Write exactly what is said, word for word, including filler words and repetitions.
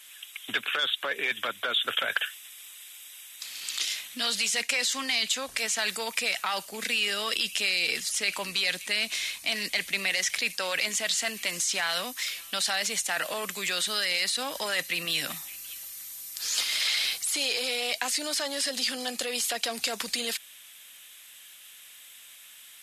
depressed by it, but that's the fact. Nos dice que es un hecho, que es algo que ha ocurrido y que se convierte en el primer escritor en ser sentenciado. No sabe si estar orgulloso de eso o deprimido. Sí, eh, hace unos años él dijo en una entrevista que aunque a Putin le